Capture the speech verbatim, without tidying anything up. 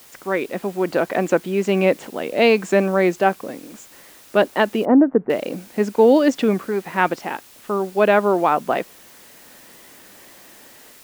It's great if a wood duck ends up using it to lay eggs and raise ducklings. But at the end of the day, his goal is to improve habitat for whatever wildlife.